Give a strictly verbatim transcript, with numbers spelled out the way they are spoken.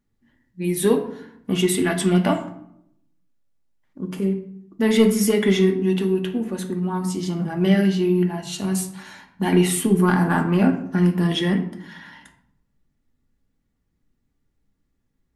Réseau. Je suis là, tu m'entends? Ok. Donc, je disais que je, je te retrouve parce que moi aussi, j'aime la mer. J'ai eu la chance d'aller souvent à la mer en étant jeune.